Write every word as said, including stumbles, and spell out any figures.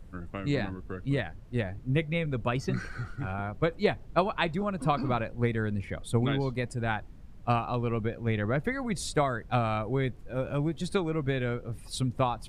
Or if I yeah, remember correctly. Yeah, yeah. Nicknamed the Bison. uh, but yeah, I, I do want to talk about it later in the show. So we nice. will get to that uh, a little bit later. But I figured we'd start uh, with uh, just a little bit of, of some thoughts